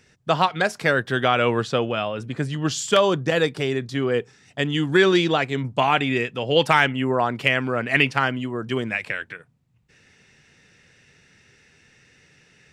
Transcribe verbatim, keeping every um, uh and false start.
the Hot Mess character got over so well is because you were so dedicated to it and you really like embodied it the whole time you were on camera and anytime you were doing that character.